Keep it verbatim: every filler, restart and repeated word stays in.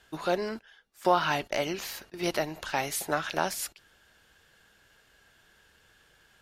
Vor halb elf wird ein Preisnachlass